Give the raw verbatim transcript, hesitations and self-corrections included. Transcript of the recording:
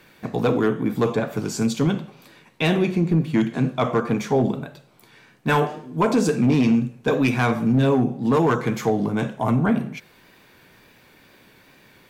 that we're, we've looked at for this instrument, and we can compute an upper control limit. Now, what does it mean that we have no lower control limit on range?